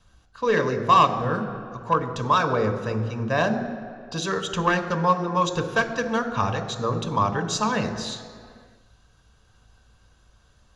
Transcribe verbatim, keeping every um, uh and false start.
Clearly Wagner, according to my way of thinking then, deserves to rank among the most effective narcotics known to modern science.